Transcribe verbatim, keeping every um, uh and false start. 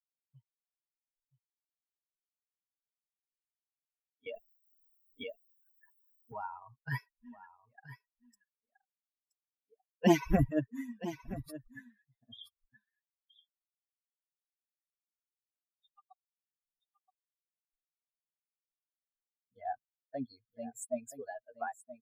Yeah. Yeah. Wow. Wow. Yeah. Yeah. Thank you. Thanks. Thanks for that advice. Thanks.